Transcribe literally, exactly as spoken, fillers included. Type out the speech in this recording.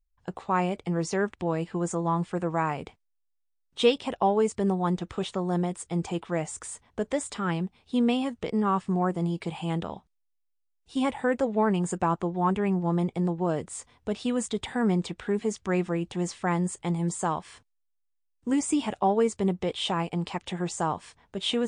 a quiet and reserved boy who was along for the ride. Jake had always been the one to push the limits and take risks, but this time, he may have bitten off more than he could handle. He had heard the warnings about the wandering woman in the woods, but he was determined to prove his bravery to his friends and himself. Lucy had always been a bit shy and kept to herself, but she was